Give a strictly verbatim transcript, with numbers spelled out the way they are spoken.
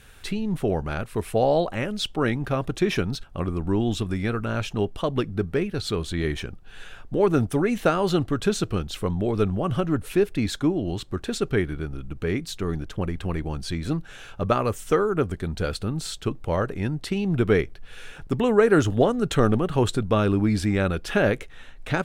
Team format for fall and spring competitions under the rules of the International Public Debate Association. More than three thousand participants from more than one hundred fifty schools participated in the debates during the twenty twenty-one season. About a third of the contestants took part in team debate. The Blue Raiders won the tournament hosted by Louisiana Tech.